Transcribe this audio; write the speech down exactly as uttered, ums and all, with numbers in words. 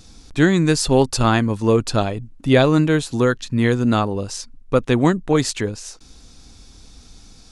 During this whole time of low tide, the islanders lurked near the Nautilus, but they weren't boisterous.